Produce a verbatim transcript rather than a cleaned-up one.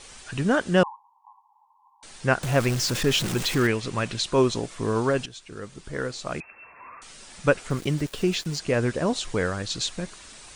I do not know, not having sufficient materials at my disposal for a register of the parasite, but from indications gathered elsewhere I suspect